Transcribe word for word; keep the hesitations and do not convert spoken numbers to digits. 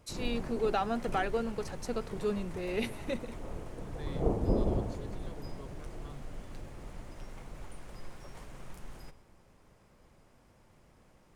혹시 그거 남한테 말 거는 거 자체가 도전인데. 네, 너무 친해지려고 노력하지만